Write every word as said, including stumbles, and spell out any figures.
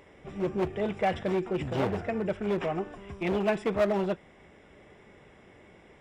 ये अपनी tell catch करने की कोशिश कर रहा है, this can be definitely problem. Anal gland की प्रॉब्लम हो सकती है,